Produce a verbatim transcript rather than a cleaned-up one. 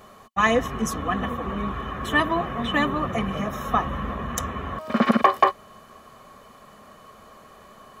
Life is wonderful. Travel, travel, and have fun.